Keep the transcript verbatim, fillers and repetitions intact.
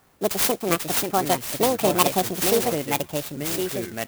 with the symptomatic support of may include medication for seizures, medication for seizures,